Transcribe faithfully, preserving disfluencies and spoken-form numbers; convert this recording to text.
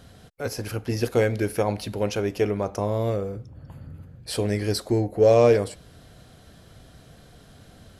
Ouais, ça lui ferait plaisir quand même de faire un petit brunch avec elle le matin, euh, sur Negresco ou quoi, et ensuite...